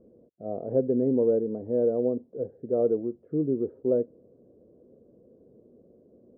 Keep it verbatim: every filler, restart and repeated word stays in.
Uh, I had the name already in my head. I want a cigar that would truly reflect